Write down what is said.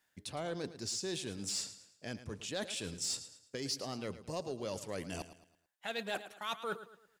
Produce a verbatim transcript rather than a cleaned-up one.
retirement decisions and projections based on their bubble wealth right now. Having that proper